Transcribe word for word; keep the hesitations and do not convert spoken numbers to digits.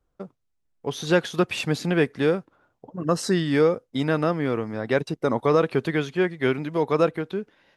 O sıcak suda pişmesini bekliyor. Onu nasıl yiyor? İnanamıyorum ya. Gerçekten o kadar kötü gözüküyor ki göründüğü gibi o kadar kötü.